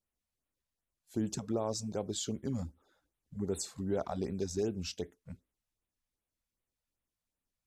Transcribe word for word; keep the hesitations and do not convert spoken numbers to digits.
Filterblasen gab es schon immer, nur dass früher alle in derselben steckten.